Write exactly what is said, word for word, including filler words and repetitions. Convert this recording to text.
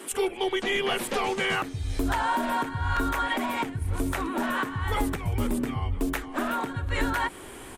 Scoop Movie D, let's go now. Oh, I wanna dance with somebody. Let's go, let's go. I wanna feel like